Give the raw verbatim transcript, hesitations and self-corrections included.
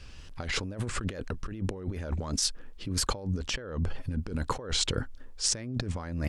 I shall never forget a pretty boy we had once. He was called the Cherub and had been a chorister, sang divinely,